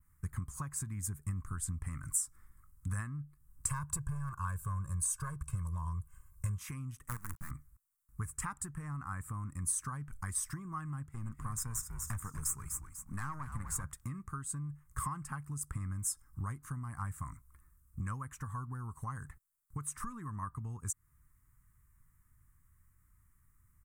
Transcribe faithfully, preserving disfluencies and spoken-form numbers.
The complexities of in-person payments. Then, Tap to Pay on iPhone and Stripe came along and changed everything. With Tap to Pay on iPhone and Stripe, I streamline my payment process effortlessly. Now I can accept in-person, contactless payments right from my iPhone. No extra hardware required. What's truly remarkable is